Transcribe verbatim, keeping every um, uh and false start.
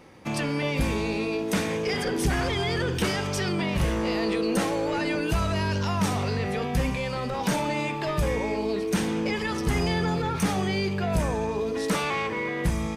To me, it's a tiny little gift to me, and you know why you love at all. If you're thinking of the Holy Ghost, if you're thinking of the Holy Ghost.